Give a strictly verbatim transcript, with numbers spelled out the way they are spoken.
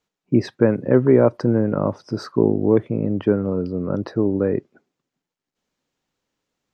He spent every afternoon after school working in journalism until late.